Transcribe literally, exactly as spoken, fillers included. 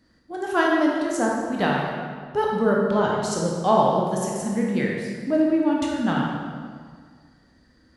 When the final minute is up, we die. But we're obliged to live all of the six hundred years, whether we want to or not.